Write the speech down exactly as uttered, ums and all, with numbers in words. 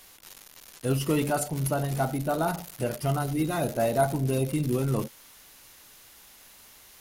Eusko ikaskuntzaren kapitala pertsonak dira eta erakundeekin duen lotura.